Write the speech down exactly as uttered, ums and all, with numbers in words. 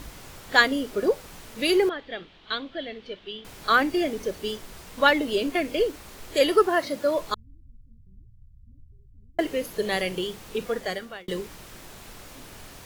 కానీ ఇప్పుడు వీళ్ళు మాత్రం అంకుల్ అని చెప్పి ఆంటీ అని చెప్పి వాళ్ళు ఏంటంటే తెలుగు భాషతో కలిపేస్తున్నారండి ఇప్పుడు తరం వాళ్ళు.